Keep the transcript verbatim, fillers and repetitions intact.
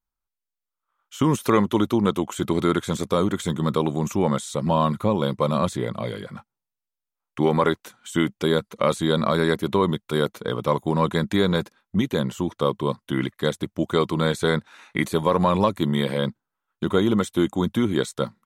Sundström tuli tunnetuksi tuhatyhdeksänsataayhdeksänkymmentäluvun Suomessa maan kalleimpana asianajajana. Tuomarit, syyttäjät, asianajajat ja toimittajat eivät alkuun oikein tienneet, miten suhtautua tyylikkäästi pukeutuneeseen, itse varmaan lakimieheen, joka ilmestyi kuin tyhjästä